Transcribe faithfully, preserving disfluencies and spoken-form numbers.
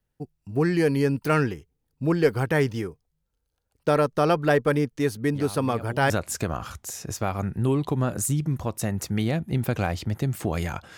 मूल्य नियन्त्रणले मूल्य घटाइदियो, तर तलबलाई पनि त्यस बिन्दुसम्म घटाए. Umsatz gemacht. Es waren null Komma sieben Prozent mehr im Vergleich mit dem Vorjahr.